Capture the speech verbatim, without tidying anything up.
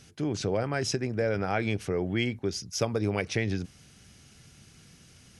too. So why am I sitting there and arguing for a week with somebody who might change his